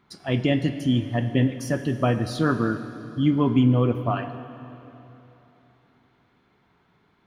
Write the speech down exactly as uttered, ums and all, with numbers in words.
identity had been accepted by the server, you will be notified.